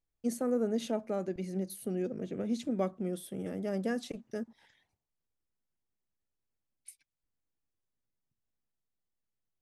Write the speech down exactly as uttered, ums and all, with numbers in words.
İnsanlara ne şartlarda bir hizmet sunuyorum acaba? Hiç mi bakmıyorsun ya? Yani gerçekten